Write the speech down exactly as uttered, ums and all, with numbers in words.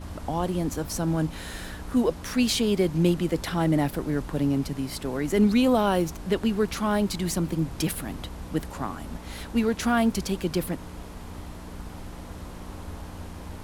audience of someone who appreciated maybe the time and effort we were putting into these stories and realized that we were trying to do something different with crime. We were trying to take a different